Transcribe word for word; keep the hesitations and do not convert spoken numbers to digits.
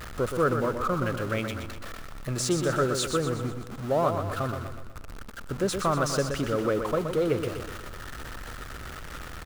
preferred a more permanent arrangement, and it seemed to her the spring was long in coming. But this promise sent Peter away quite gay again.